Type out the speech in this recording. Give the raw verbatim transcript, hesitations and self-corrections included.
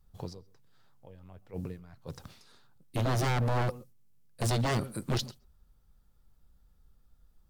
okozott olyan nagy problémákat. Igazából ez egy olyan, most